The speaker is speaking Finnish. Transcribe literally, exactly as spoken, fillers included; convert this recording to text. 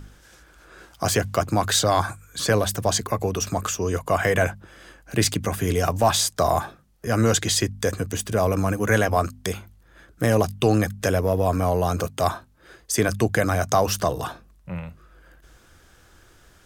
asiakkaat maksaa sellaista vakuutusmaksua, joka heidän riskiprofiiliaan vastaa. Ja myöskin sitten, että me pystytään olemaan niin kuin relevantti. Me ei olla tungetteleva, vaan me ollaan tota, siinä tukena ja taustalla. Mm.